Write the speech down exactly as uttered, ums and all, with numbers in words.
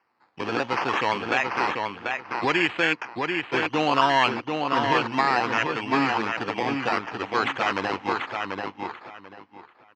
with an emphasis on the back, on the back. What do you think? What do you think is going on? Going on in his mind after losing to the losing to the first time in eight years?